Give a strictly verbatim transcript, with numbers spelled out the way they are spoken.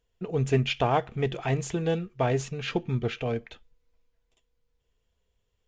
und sind stark mit einzelnen weißen Schuppen bestäubt.